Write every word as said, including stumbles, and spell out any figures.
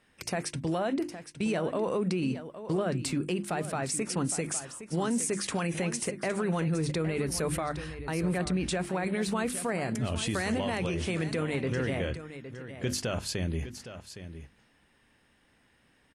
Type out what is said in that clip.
Text BLOOD, B L O O D, BLOOD to eight five five, six one six, one six two zero. Thanks to everyone who has donated so far. I even got to meet Jeff Wagner's wife, Fran. Oh, she's Fran and lovely. Maggie came and donated Very today. Good. Good stuff, Sandy. Good stuff, Sandy.